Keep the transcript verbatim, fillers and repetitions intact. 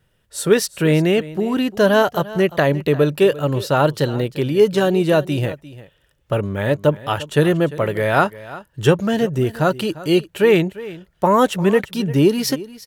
Swiss ट्रेनें पूरी तरह अपने टाइमटेबल के अनुसार चलने के लिए जानी जाती हैं, पर मैं तब आश्चर्य में पड़ गया जब मैंने देखा कि एक ट्रेन पाँच मिनट की देरी से